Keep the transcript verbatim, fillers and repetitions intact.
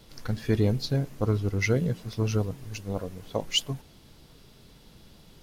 Конференция по разоружению послужила международному сообществу